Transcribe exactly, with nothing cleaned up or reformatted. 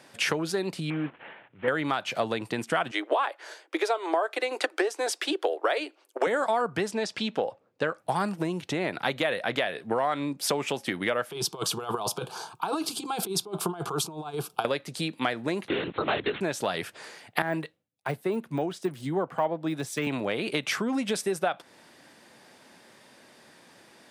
chosen to use very much a LinkedIn strategy. Why? Because I'm marketing to business people, right? Where are business people? They're on LinkedIn. I get it. I get it. We're on socials too. We got our Facebooks or whatever else. But I like to keep my Facebook for my personal life. I like to keep my LinkedIn for my business life. And I think most of you are probably the same way. It truly just is that